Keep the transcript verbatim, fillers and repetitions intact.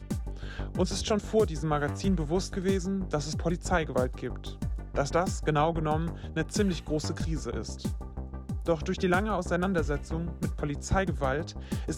Uns ist schon vor diesem Magazin bewusst gewesen, dass es Polizeigewalt gibt. Dass das, genau genommen, eine ziemlich große Krise ist. Doch durch die lange Auseinandersetzung mit Polizeigewalt ist